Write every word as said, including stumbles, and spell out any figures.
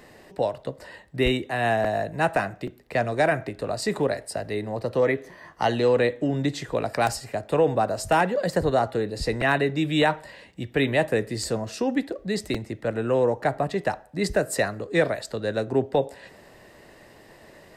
supporto dei eh, natanti che hanno garantito la sicurezza dei nuotatori. Alle ore undici, con la classica tromba da stadio, è stato dato il segnale di via. I primi atleti si sono subito distinti per le loro capacità, distanziando il resto del gruppo.